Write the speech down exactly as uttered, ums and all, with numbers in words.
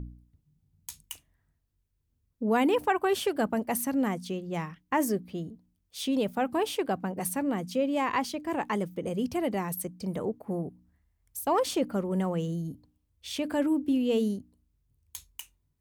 Wane farkon shugaban ƙasar Najeriya? Azikiwe shi ne farkon shugaban ƙasar Najeriya a shekarar alif ɗari tara da sittin da uku. Tsawon shekaru nawa ya yi? Shekaru biyu ya yi.